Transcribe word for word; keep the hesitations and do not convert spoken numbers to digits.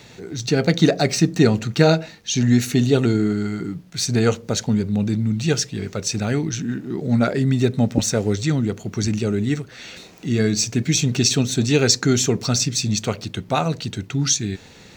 Je ne dirais pas qu'il a accepté. En tout cas, je lui ai fait lire le... C'est d'ailleurs parce qu'on lui a demandé de nous le dire, parce qu'il n'y avait pas de scénario. Je... On a immédiatement pensé à Rochdy, on lui a proposé de lire le livre. Et euh, c'était plus une question de se dire, est-ce que sur le principe, c'est une histoire qui te parle, qui te touche et...